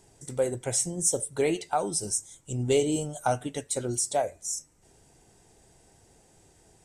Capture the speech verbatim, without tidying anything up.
by the presence of great houses in varying architectural styles.